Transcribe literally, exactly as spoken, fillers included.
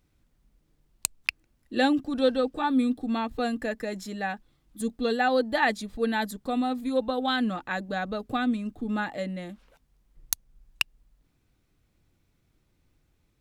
Le ŋkuɖoɖo Kwame Nkrumah ƒe ŋkeke dzi la, dukplɔlawo de adzi ƒo na dukɔmeviwo be woanɔ agbe abe Kwame Nkrumah ene.